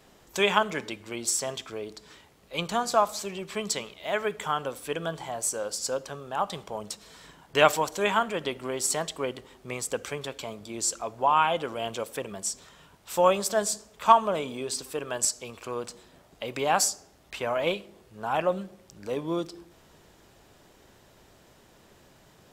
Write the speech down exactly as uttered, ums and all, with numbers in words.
three hundred degrees centigrade. In terms of three D printing, every kind of filament has a certain melting point. Therefore, three hundred degrees centigrade means the printer can use a wide range of filaments. For instance, commonly used filaments include A B S, P L A, nylon, leadwood,